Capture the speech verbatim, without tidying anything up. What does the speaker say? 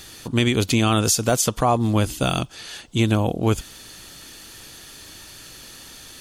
maybe it was Deanna that said that's the problem with, uh, you know, with